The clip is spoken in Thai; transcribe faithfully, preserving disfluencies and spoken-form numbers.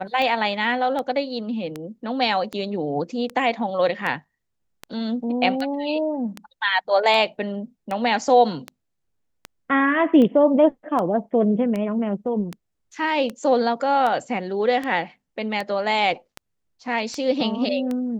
มันไล่อะไรนะแล้วเราก็ได้ยินเห็นน้องแมวยืนอยู่ที่ใต้ท้องรถค่ะอืมอืแอมก็เลยมมาตัวแรกเป็นน้องแมวส้มอ่าสีส้มได้ข่าวว่าซนใช่ไหมน้องแมวส้มใช่โซนแล้วก็แสนรู้ด้วยค่ะเป็นแมวตัวแรกใช่ชื่อเฮอ๋องเฮง